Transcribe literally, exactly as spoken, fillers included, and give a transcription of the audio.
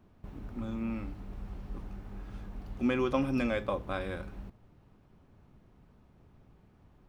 มึงกูไม่รู้ต้องทำยังไงต่อไปอ่ะ